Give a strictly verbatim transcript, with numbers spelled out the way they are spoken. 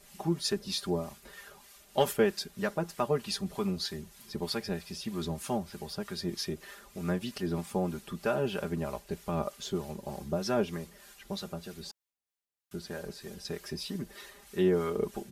cool cette histoire. En fait, il n'y a pas de paroles qui sont prononcées. C'est pour ça que c'est accessible aux enfants. C'est pour ça que c'est, c'est, on invite les enfants de tout âge à venir. Alors peut-être pas ceux en, en bas âge, mais je pense à partir de ça, c'est, c'est, c'est accessible. Et euh, pour,